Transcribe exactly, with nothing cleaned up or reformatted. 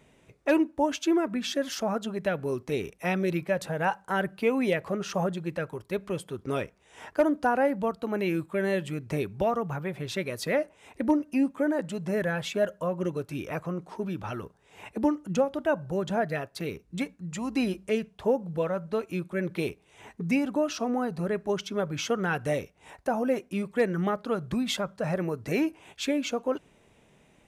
এবং পশ্চিমা বিশ্বের সহযোগিতা বলতে আমেরিকা ছাড়া আর কেউই এখন সহযোগিতা করতে প্রস্তুত নয়, কারণ তারাই বর্তমানে ইউক্রেনের যুদ্ধে বড়ভাবে ফেঁসে গেছে এবং ইউক্রেনের যুদ্ধে রাশিয়ার অগ্রগতি এখন খুবই ভালো এবং যতটা বোঝা যাচ্ছে যে যদি এই থোক বরাদ্দ ইউক্রেনকে দীর্ঘ সময় ধরে পশ্চিমা বিশ্ব না দেয় তাহলে ইউক্রেন মাত্র দুই সপ্তাহের মধ্যেই সেই সকল